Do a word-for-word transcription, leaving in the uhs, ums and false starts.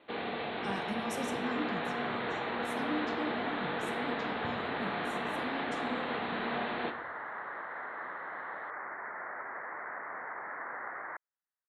Uh, and also send contacts files. Send it to your mom, send it to your parents, send it to